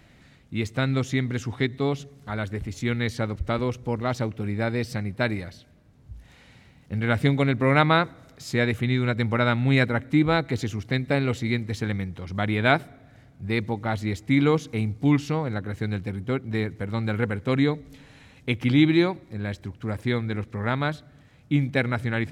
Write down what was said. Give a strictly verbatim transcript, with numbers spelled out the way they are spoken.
y estando siempre sujetos a las decisiones adoptadas por las autoridades sanitarias. En relación con el programa, se ha definido una temporada muy atractiva que se sustenta en los siguientes elementos: variedad de épocas y estilos e impulso en la creación del, territorio, de, perdón, del repertorio, equilibrio en la estructuración de los programas, internacionalización